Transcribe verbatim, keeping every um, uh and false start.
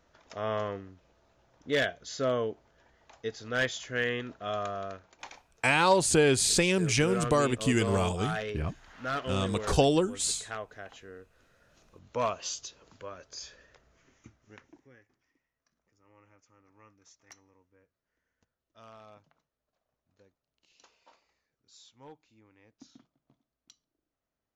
Um, yeah, so it's a nice train. Uh, Al says Sam Jones Barbecue me, in Raleigh. I, yep. Not only uh, McCullers. The Cowcatcher a bust, but real quick, because I want to have time to run this thing a little bit. Uh, the, the smoke unit